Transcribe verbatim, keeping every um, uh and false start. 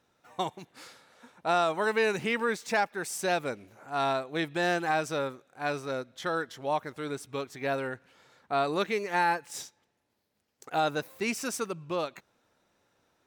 home. Uh, we're going to be in Hebrews chapter seven. Uh, we've been, as a as a church, walking through this book together, uh, looking at uh, the thesis of the book.